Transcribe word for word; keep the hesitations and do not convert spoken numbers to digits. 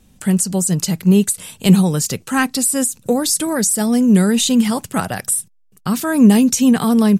principles and techniques in holistic practices, or stores selling nourishing health products. Offering nineteen online